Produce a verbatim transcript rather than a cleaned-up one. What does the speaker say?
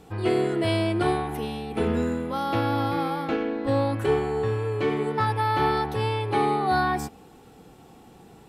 夢のフィルムは僕らだけの足